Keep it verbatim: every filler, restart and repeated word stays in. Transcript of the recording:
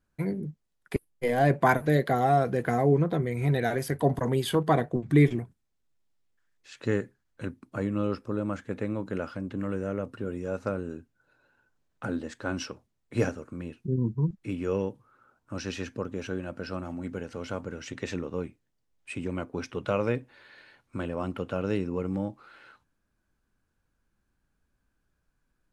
que queda de parte de cada, de cada uno también generar ese compromiso para cumplirlo. Es que el- hay uno de los problemas que tengo que la gente no le da la prioridad al, al descanso y a dormir. Ujú. Y yo no sé si es porque soy una persona muy perezosa, pero sí que se lo doy. Si yo me acuesto tarde, me levanto tarde y duermo